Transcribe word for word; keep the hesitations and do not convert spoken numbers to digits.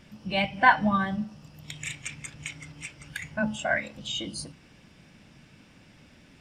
get that one. I'm sorry, it should